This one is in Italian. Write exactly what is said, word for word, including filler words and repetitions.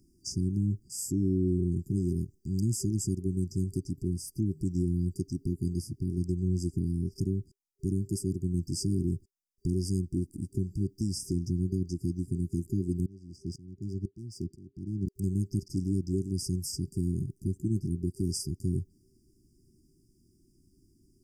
sono su, come dire, non solo su argomenti anche tipo stupidi o anche tipo quando si parla di musica o altro, però anche su argomenti seri. Per esempio i complottisti al giorno d'oggi che dicono che il Covid non esiste, se una cosa che penso è che per non metterti lì a dirlo senza che qualcuno ti abbia chiesto che